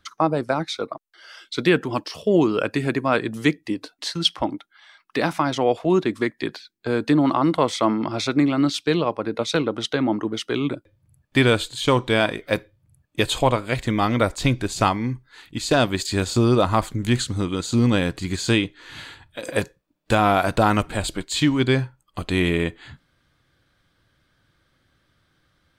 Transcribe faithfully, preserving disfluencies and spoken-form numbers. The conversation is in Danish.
Du skal bare være iværksætter. Så det, at du har troet, at det her det var et vigtigt tidspunkt, det er faktisk overhovedet ikke vigtigt. Det er nogle andre, som har sat en eller anden spil op, og det er dig selv, der bestemmer, om du vil spille det. Det, der er sjovt, det er, at jeg tror, der er rigtig mange, der har tænkt det samme. Især hvis de har siddet og haft en virksomhed ved siden af, at de kan se, at der, at der er noget perspektiv i det, og det